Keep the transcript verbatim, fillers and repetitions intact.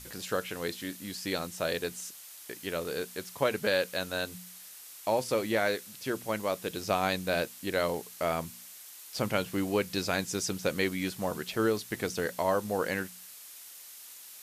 construction waste you, you see on site. It's, you know, it, it's quite a bit. And then also, yeah, to your point about the design that, you know, um, sometimes we would design systems that maybe use more materials because they are more ener-